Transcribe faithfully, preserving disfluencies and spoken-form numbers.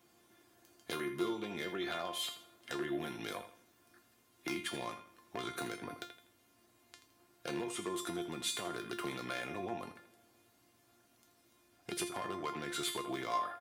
Every building, every house, every windmill, each one was a commitment. And most of those commitments started between a man and a woman. It's a part of what makes us what we are.